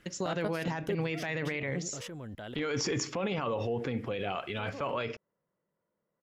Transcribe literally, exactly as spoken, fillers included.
Leatherwood had been weighed by the raiders. You know, it's it's funny how the whole thing played out. You know, I felt like